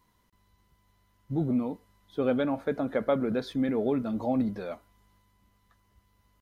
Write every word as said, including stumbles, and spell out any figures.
Bugno se révèle en fait incapable d'assumer le rôle d'un grand leader.